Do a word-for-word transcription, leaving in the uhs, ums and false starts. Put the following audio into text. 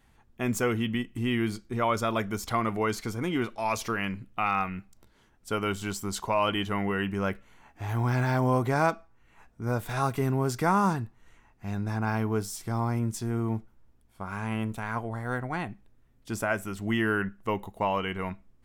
And so he'd be, he was, he always had like this tone of voice because I think he was Austrian. Um, so there's just this quality to him where he'd be like, and when I woke up, the falcon was gone. And then I was going to find out where it went. Just has this weird vocal quality to him.